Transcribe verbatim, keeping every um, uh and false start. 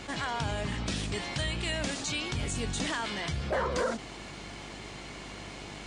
You think you're a genius, you drive me.